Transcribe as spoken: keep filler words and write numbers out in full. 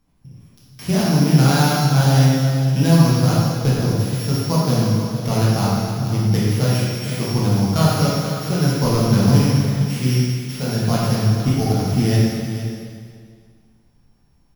Chiar lumina aia are neamătat pe toți, să scoatem toaleta din peisaj și să o punem în casă, să ne spălăm pe mâini și să ne facem tipografie